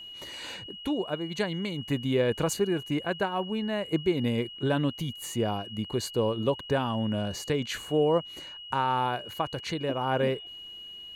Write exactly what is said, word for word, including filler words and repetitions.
Tu avevi già in mente di eh, trasferirti a Darwin, ebbene la notizia di questo lockdown uh, stage quattro ha fatto accelerare